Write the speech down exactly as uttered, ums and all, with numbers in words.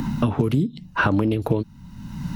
ahuri hamwe n'enkonkere.